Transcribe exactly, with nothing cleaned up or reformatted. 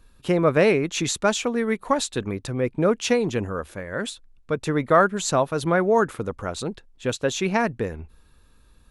Came of age, she specially requested me to make no change in her affairs, but to regard herself as my ward for the present, just as she had been.